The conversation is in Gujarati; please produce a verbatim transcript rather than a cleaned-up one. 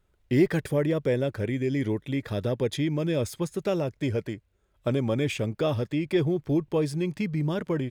એક અઠવાડિયા પહેલાં ખરીદેલી રોટલી ખાધા પછી મને અસ્વસ્થતા લાગતી હતી અને મને શંકા હતી કે હું ફૂડ પોઈઝનીંગથી બીમાર પડીશ.